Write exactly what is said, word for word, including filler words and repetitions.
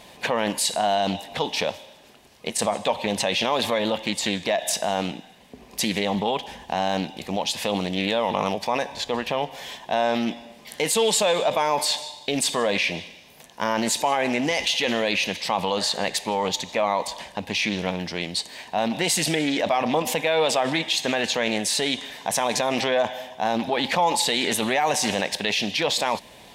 current um, culture. It's about documentation. I was very lucky to get um, T V on board. Um, you can watch the film in the new year on Animal Planet, Discovery Channel. Um, it's also about inspiration and inspiring the next generation of travellers and explorers to go out and pursue their own dreams. Um, this is me about a month ago as I reached the Mediterranean Sea at Alexandria. Um, what you can't see is the reality of an expedition just out